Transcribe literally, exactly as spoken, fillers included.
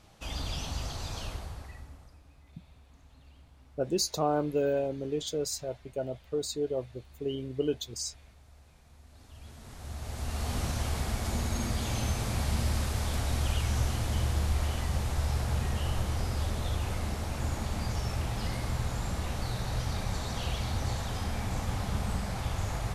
By this time the militias had begun a pursuit of the fleeing villagers.